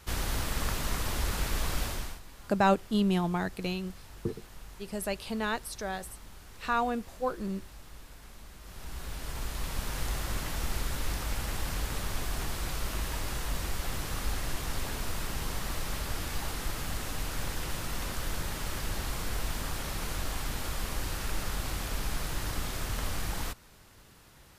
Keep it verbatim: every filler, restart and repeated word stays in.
About email marketing, because I cannot stress how important